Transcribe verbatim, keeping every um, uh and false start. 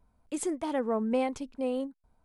Isn't that a romantic name?